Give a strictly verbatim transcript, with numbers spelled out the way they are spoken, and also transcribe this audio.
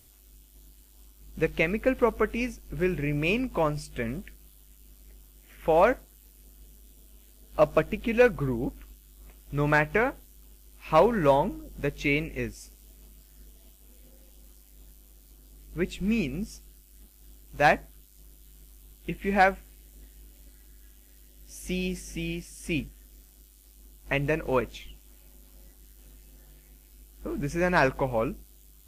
the chemical properties will remain constant for a particular group no matter how long the chain is, which means that if you have C C C and then OH, so this is an alcohol,